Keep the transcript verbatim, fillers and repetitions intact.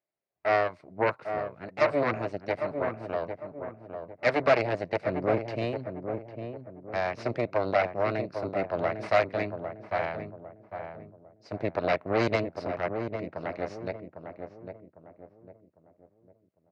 of workflow, and everyone has a different workflow. Everybody has a different routine. Uh, some people like running, some people like cycling, um, some people like reading, some people like listening.